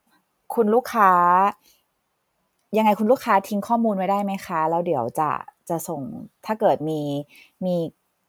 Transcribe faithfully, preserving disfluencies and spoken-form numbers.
คุณลูกค้า ยังไงคุณลูกค้าทิ้งข้อมูลไว้ได้ไหมคะ? แล้วเดี๋ยวจะ จะส่ง ถ้าเกิดมี มี